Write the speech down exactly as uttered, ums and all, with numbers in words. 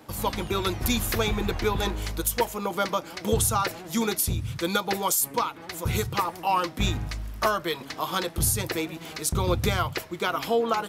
Fucking building, D-Flame in the building. The twelfth of November, Bullseye Unity, the number one spot for hip hop, R and B, urban, one hundred percent baby. It's going down. We got a whole lot of